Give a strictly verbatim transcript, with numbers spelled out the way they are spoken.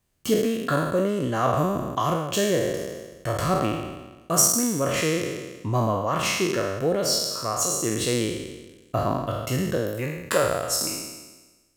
यद्यपि कम्पनी लाभम् आर्जयत् तथापि अस्मिन् वर्षे मम वार्षिक बोनस् ह्रासस्य विषये अहम् अत्यन्तं व्यग्रः अस्मि।